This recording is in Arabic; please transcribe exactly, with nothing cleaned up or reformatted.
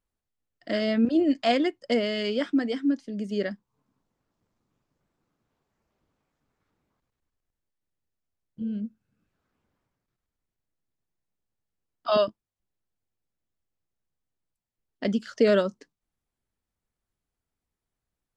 آه مين قالت آه يا احمد يا احمد في الجزيرة؟ مم. اه، اديك اختيارات.